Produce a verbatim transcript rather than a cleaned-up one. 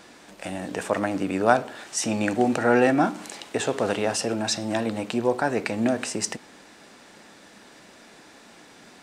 eh, de forma individual, sin ningún problema, eso podría ser una señal inequívoca de que no existe